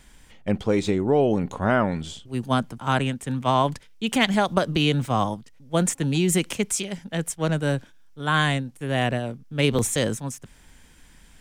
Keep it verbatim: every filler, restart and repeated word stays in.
and plays a role in crowns. We want the audience involved. You can't help but be involved. Once the music hits you, that's one of the lines that uh, Mabel says. Once the